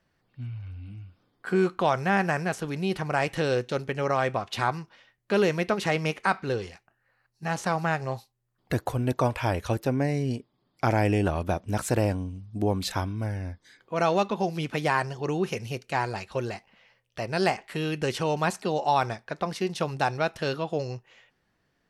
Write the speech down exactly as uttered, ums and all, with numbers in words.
คือก่อนหน้านั้นน่ะสวินนี่ทำร้ายเธอจนเป็นรอยบอบช้ำก็เลยไม่ต้องใช้เมคอัพเลยอ่ะน่าเศร้ามากเนาะแต่คนในกองถ่ายเขาจะไม่อะไรเลยเหรอแบบนักแสดงบวมช้ำมาเราว่าก็คงมีพยานรู้เห็นเหตุการณ์หลายคนแหละแต่นั่นแหละคือ The Show Must Go On อ่ะก็ต้องชื่นชมดันว่าเธอก็คง